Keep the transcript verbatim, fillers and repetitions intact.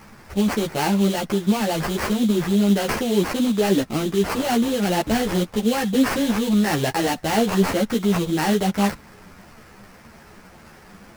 Conséquent relativement à la gestion des inondations au Sénégal. Un dossier à lire à la page trois de ce journal, à la page sept du journal Dakar.